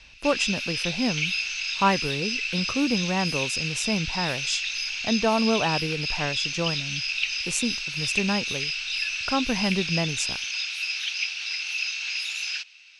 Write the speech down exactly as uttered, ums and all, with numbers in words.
Fortunately for him, Highbury, including Randalls in the same parish, and Donwell Abbey in the parish adjoining, the seat of Mister Knightley, comprehended many such.